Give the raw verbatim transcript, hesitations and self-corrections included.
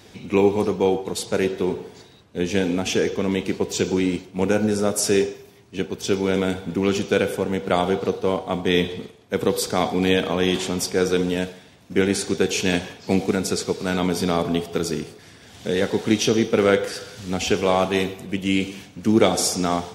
dlouhodobou prosperitu, že naše ekonomiky potřebují modernizaci, že potřebujeme důležité reformy právě proto, aby Evropská unie, ale i členské země byly skutečně konkurenceschopné na mezinárodních trzích. Jako klíčový prvek naše vlády vidí důraz na